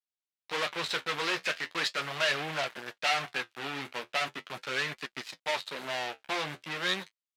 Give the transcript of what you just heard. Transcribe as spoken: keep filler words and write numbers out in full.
con la consapevolezza che questa non è una delle tante più importanti conferenze che si possono compiere,